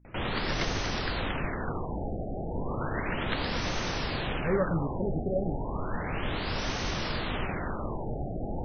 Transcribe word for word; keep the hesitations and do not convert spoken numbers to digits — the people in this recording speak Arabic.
ايوه كان بيتكلم كتير قوي.